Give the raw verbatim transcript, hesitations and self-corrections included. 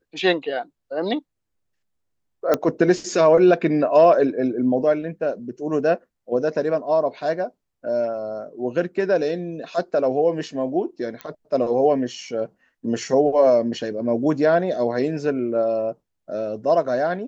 في شنك يعني، فاهمني؟ كنت لسه هقول لك ان اه ال- ال- الموضوع اللي انت بتقوله ده هو ده تقريبا اقرب حاجه. آه وغير كده، لان حتى لو هو مش موجود، يعني حتى لو هو مش مش هو مش هيبقى موجود يعني، او هينزل آه آه درجه يعني.